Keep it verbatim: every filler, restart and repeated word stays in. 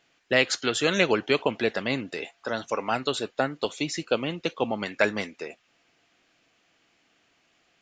La explosión le golpeó completamente, transformándose tanto físicamente como mentalmente.